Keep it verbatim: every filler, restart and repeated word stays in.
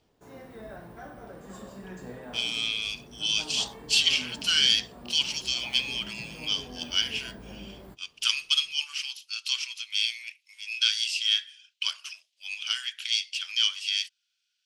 呃，我其实，在做数字游民过程中呢，我还是，呃，咱们不能光说数呃做数字民民的一些短处，我们还是可以强调一些